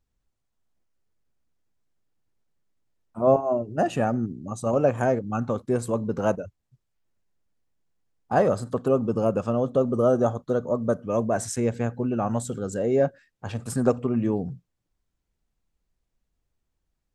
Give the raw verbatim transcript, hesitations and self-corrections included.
اه ماشي يا عم، اصل هقول لك حاجه، ما انت قلت لي وجبه غدا. ايوه، اصل انت قلت لي وجبه غدا، فانا قلت وجبه غدا دي احط لك وجبه تبقى وجبه اساسيه فيها كل العناصر الغذائيه عشان تسندك طول اليوم.